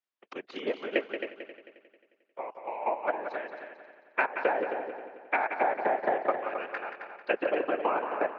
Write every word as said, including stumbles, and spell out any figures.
เปิดที่มือเลยอ๋อใช่ใช่ใช่ใช่ใช่ใช่ประมาณนั้นจะจะเป็นประมาณนั้น